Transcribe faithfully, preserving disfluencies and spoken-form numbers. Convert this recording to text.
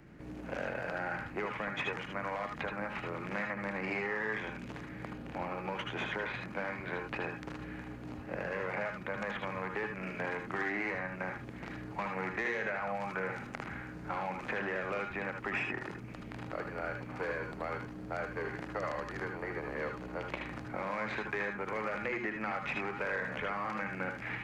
Uh, your friendship's meant a lot to me for many, many years, and one of the most distressing things that uh, uh, ever happened to me is when we didn't uh, agree, and uh, when we did, I wanted to, I wanted to tell you I loved you and appreciated it. United says my I dirty car. You didn't need any help. Huh? Oh, yes, I did, but what I needed not you were there, John, and uh,